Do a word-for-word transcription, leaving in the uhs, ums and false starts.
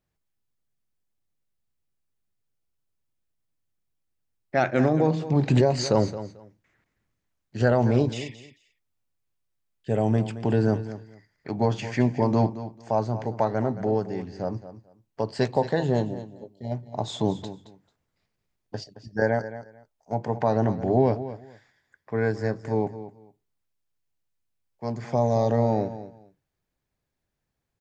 Cara, eu não gosto muito de ação. Geralmente, geralmente, por exemplo, eu gosto de filme quando faz uma propaganda boa dele, sabe? Pode ser qualquer gênero, qualquer assunto. Mas se fizer uma propaganda boa, por exemplo, quando falaram